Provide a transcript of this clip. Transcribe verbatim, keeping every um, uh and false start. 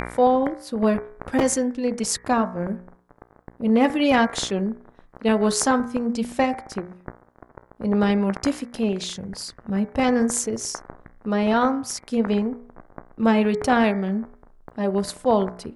faults were presently discovered. In every action there was something defective. In my mortifications, my penances, my almsgiving, my retirement, I was faulty.